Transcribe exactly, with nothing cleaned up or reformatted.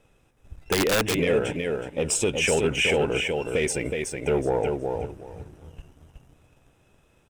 They edged nearer, nearer and stood and shoulder, to shoulder to shoulder, facing, facing their world. Their world.